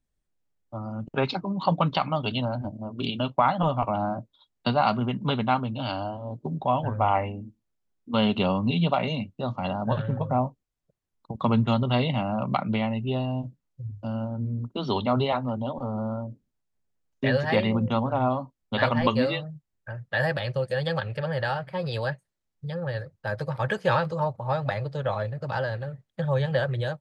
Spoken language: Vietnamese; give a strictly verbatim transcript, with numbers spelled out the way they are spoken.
Ờ, cái đấy chắc cũng không quan trọng đâu, kiểu như là hả, bị nói quá thôi, hoặc là thật ra ở bên, Việt- bên Việt Nam mình á hả, cũng có một À, vài người kiểu nghĩ như vậy ấy, chứ không phải là mỗi Trung Quốc à, đâu. Còn, còn bình thường tôi thấy hả, bạn bè này kia ừ. ờ, cứ rủ nhau đi ăn, rồi nếu mà Tại tiền tôi tiền thấy thì bình thường có à, sao, người tại ta tôi còn thấy mừng ấy kiểu chứ. à, tại thấy bạn tôi kiểu nó nhấn mạnh cái vấn đề đó khá nhiều á. Nhấn là tại tôi có hỏi, trước khi hỏi tôi có hỏi ông bạn của tôi rồi, nó có bảo là nó cái hồi vấn đề đó mình nhớ